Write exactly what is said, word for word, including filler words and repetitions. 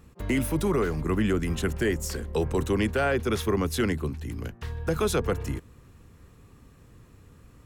Il futuro è un groviglio di incertezze, opportunità e trasformazioni continue. Da cosa partire?